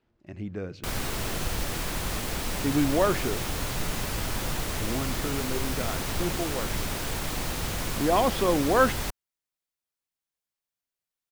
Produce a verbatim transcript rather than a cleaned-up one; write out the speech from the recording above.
and he does it. See, we worship the one true and living God. Simple worship. We also worship